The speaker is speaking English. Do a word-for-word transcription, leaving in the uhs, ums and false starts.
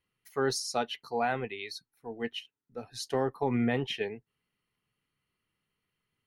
first such calamities for which the historical mention